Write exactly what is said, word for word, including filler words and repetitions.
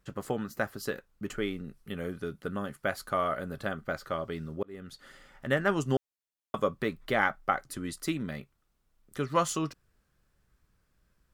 a performance deficit between, you know, the, the ninth best car and the tenth best car being the Williams. And then there was no other big gap back to his teammate, because Russell